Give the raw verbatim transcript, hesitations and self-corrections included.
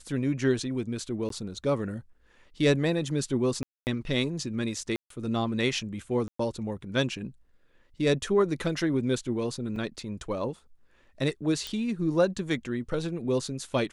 through New Jersey with Mister Wilson as governor. He had managed Mister Wilson's campaigns in many states for the nomination before the Baltimore Convention. He had toured the country with Mister Wilson in nineteen twelve, and it was he who led to victory President Wilson's fight